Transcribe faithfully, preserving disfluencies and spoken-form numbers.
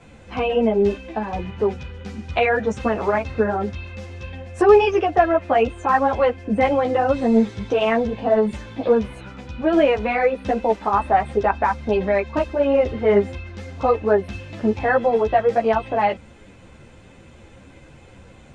pain, and uh, the air just went right through them. So we need to get that replaced. So I went with Zen Windows and Dan because it was really a very simple process. He got back to me very quickly. His quote was comparable with everybody else that I had